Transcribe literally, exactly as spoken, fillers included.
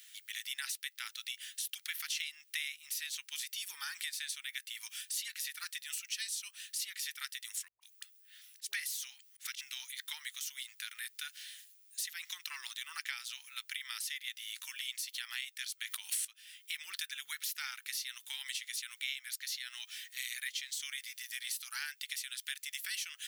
di inaspettato, di stupefacente in senso positivo ma anche in senso negativo, sia che si tratti di un successo sia che si tratti di un flop. Spesso, facendo il comico su internet, si va incontro all'odio. Non a caso la prima serie di Colleen si chiama Haters Back Off, e molte delle web star, che siano comici, che siano gamers, che siano eh, recensori di, di, di ristoranti, che siano esperti di fashion,